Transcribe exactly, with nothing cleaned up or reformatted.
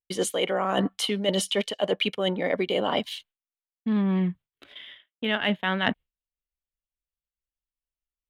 this later on to minister to other people in your everyday life. Hmm. You know, I found that